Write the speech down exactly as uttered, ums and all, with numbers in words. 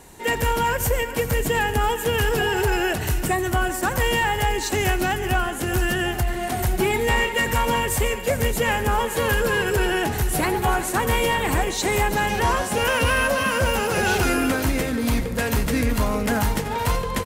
Ne kadar sevgimize nazı, sen varsan eğer her şeye ben razı. Dillerde kalar sevgimize nazı, sen varsan eğer her şeye ben razı.